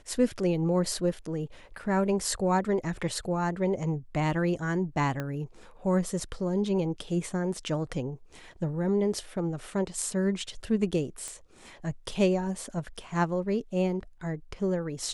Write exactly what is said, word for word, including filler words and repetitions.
Swiftly and more swiftly, crowding squadron after squadron and battery on battery, horses plunging and caissons jolting. The remnants from the front surged through the gates. A chaos of cavalry and artillery